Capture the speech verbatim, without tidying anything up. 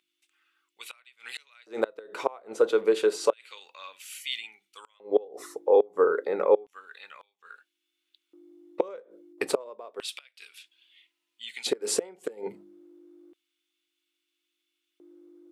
without even realizing that they're caught in such a vicious cycle of feeding the wrong wolf over and over and over. But it's all about perspective. You can say the same thing